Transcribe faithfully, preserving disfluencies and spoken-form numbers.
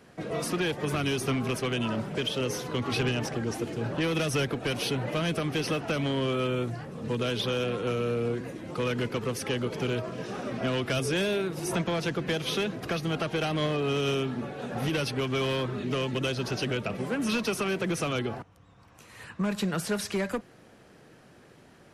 Studiuję w Poznaniu, jestem wrocławianinem. Pierwszy raz w konkursie wieniawskiego startuję. I od razu jako pierwszy. Pamiętam pięć lat temu e, bodajże e, kolegę Koprowskiego, który miał okazję występować jako pierwszy. W każdym etapie rano e, widać go było do bodajże trzeciego etapu, więc życzę sobie tego samego. Marcin Ostrowski jako